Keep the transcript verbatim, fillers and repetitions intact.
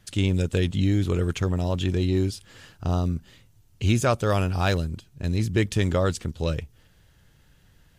scheme that they use, whatever terminology they use. Um, he's out there on an island, and these Big Ten guards can play.